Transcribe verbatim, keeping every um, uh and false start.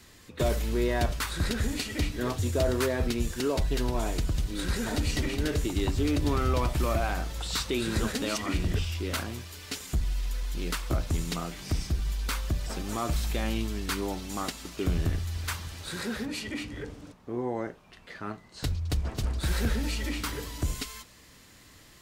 You go to rehab, and after you go to rehab you need locking away. I mean, look at this, who'd want a life like that? Steaming off their own and shit, eh? You fucking mugs. It's a mugs game and you're a mug for doing it. Alright, cunt.